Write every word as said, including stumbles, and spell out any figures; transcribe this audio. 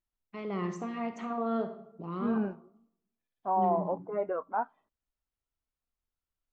hay là Shanghai Tower đó. Ừ. Ồ, Ừ. ok được đó.